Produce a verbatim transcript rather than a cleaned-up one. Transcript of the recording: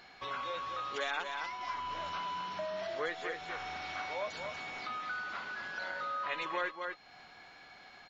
Yeah? Where's your... Any word? word?